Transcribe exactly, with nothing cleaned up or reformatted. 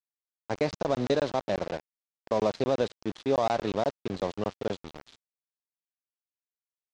Aquesta bandera es va perdre, però la seva descripció ha arribat fins als nostres dies.